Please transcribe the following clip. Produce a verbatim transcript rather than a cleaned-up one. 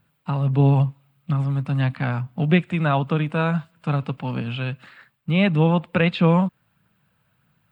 alebo nazveme to nejaká objektívna autorita, ktorá to povie, že nie je dôvod, prečo